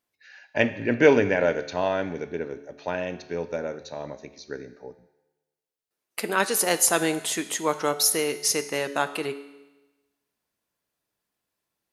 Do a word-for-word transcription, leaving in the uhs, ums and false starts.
And, and building that over time with a bit of a, a plan to build that over time, I think is really important. Can I just add something to, to what Rob say, said there about getting